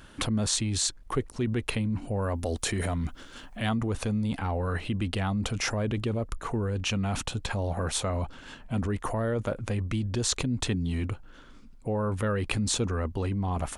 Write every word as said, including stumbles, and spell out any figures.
Timesius quickly became horrible to him, and within the hour he began to try to get up courage enough to tell her so, and require that they be discontinued, or very considerably modified.